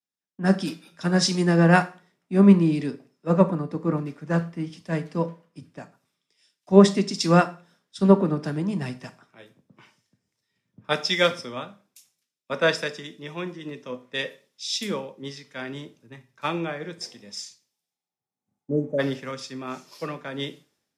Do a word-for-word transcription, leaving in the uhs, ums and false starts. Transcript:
泣き悲しみながら黄泉にいる我が子のところに下っていきたいと言った。こうして父はその子のために泣いた。はい、はちがつは私たち日本人にとって死を身近に、ね、考える月です。むいかに広島、ここのかに